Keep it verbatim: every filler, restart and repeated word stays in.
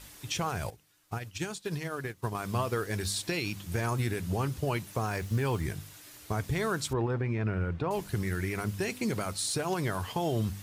Child. I just inherited from my mother an estate valued at one point five million dollars. My parents were living in an adult community, and I'm thinking about selling our home